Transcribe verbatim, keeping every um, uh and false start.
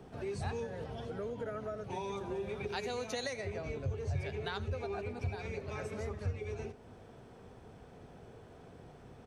लोगों ग्राउंड वाला अच्छा वो चलेगा क्या मतलब? अच्छा नाम तो बता दो, मैं तो नाम नहीं पता।